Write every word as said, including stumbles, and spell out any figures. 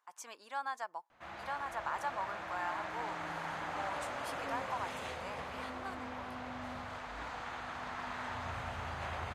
아침에 일어나자 먹 일어나자마자 먹을 거야 하고 뭐 주무시기도 할 것 같은데.